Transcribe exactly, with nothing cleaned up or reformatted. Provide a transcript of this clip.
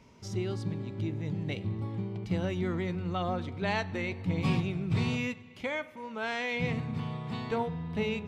Salesman, you're giving name. Tell your in-laws you're glad they came. Be a careful man, don't play